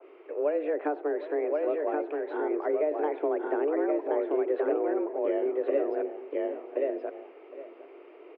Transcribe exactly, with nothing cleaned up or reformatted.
What is your customer experience What is your like? customer experience um, Are you guys an actual like dining room, or do you just go in, or do you just go in? Yeah, it is.